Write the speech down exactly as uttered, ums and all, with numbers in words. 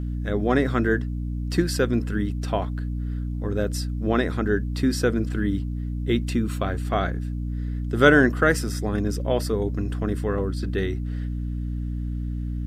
at one eight hundred two seven three talk, or that's one eight hundred two seven three eight two five five. The Veteran Crisis Line is also open twenty-four hours a day.